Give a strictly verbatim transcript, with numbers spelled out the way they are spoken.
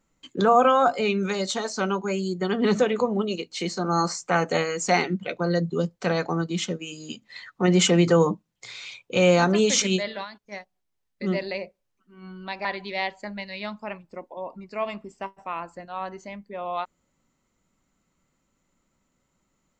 Loro e invece sono quei denominatori comuni che ci sono state sempre, quelle due o tre, come dicevi, come dicevi tu. E Ma sai poi che è amici, bello anche mm, vederle mh, magari diverse, almeno io ancora mi trovo, mi trovo in questa fase, no? Ad esempio